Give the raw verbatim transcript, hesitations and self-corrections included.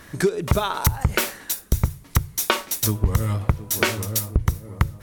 Goodbye. The world, the world.